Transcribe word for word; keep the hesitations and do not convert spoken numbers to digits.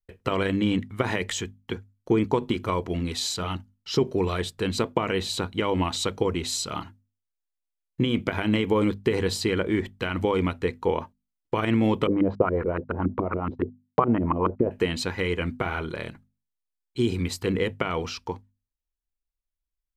että olen niin väheksytty kuin kotikaupungissaan, sukulaistensa parissa ja omassa kodissaan. Niinpä hän ei voinut tehdä siellä yhtään voimatekoa, vain muutamia sairaita hän paransi panemalla kätensä heidän päälleen. Ihmisten epäusko.